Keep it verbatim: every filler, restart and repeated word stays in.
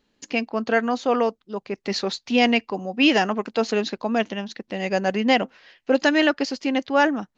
que encontrar no solo lo que te sostiene como vida, ¿no? Porque todos tenemos que comer, tenemos que tener, ganar dinero, pero también lo que sostiene tu alma.